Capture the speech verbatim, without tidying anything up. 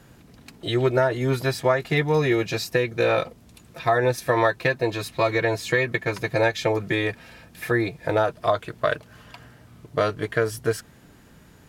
you would not use this Y cable. You would just take the harness from our kit and just plug it in straight, because the connection would be free and not occupied. But because this